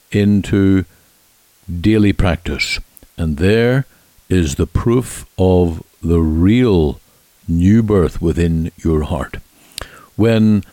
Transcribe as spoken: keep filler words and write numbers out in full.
into daily practice. And there is the proof of the real new birth within your heart. When